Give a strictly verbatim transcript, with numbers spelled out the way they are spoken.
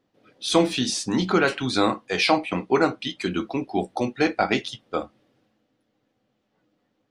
Son fils Nicolas Touzin est champion olympique de concours complet par équipes.